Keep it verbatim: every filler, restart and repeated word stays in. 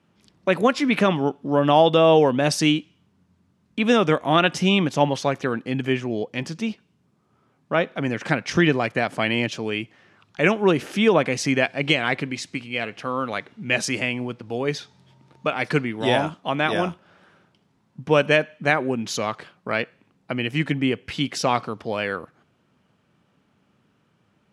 like once you become R- Ronaldo or Messi, even though they're on a team, it's almost like they're an individual entity, right? I mean, they're kind of treated like that financially. I don't really feel like I see that. Again, I could be speaking out of turn, like Messi hanging with the boys, but I could be wrong yeah. on that yeah. one. But that, that wouldn't suck, right? I mean, if you can be a peak soccer player